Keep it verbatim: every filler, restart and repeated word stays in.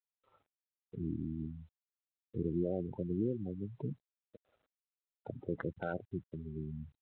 Y, pero ya cuando llegue el momento, hay que casarse con el